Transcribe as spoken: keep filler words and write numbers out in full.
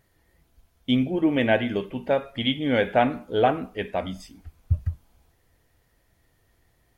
Ingurumenari lotuta Pirinioetan lan eta bizi.